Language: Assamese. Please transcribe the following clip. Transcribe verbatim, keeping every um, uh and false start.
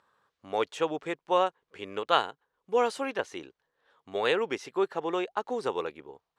মৎস্য বুফেত পোৱা ভিন্নতা বৰ আচৰিত আছিল। মই আৰু বেছিকৈ খাবলৈ আকৌ যাব লাগিব।